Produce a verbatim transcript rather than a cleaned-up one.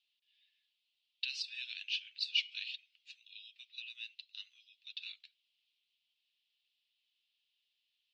Das wäre ein schönes Versprechen vom Europaparlament am Europatag.